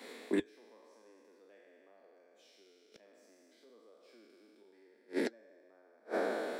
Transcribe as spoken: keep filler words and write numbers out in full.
Ugye sokan szerint ez a legjobb Marvel-es em cé u sorozat, sőt, az utóbbi legjobb Marvel